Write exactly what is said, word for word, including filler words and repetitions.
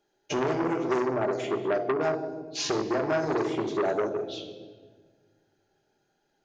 Los miembros de una legislatura se llaman legisladores.